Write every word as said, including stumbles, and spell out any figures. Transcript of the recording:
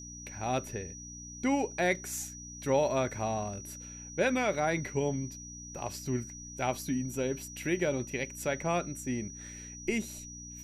Karte. Du Ex, draw a card. Wenn er reinkommt, darfst du, darfst du ihn selbst triggern und direkt zwei Karten ziehen. Ich